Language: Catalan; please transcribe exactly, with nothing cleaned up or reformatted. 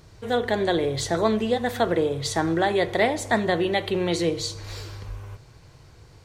Del Candeler, segon dia de febrer, Sant Blai a tres, endevina quin mes és.